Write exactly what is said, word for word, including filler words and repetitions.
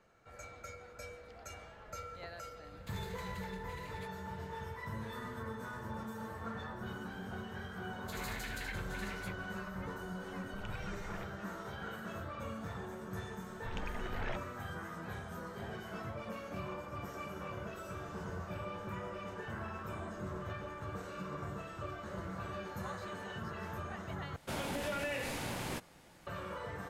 Yeah, that's them.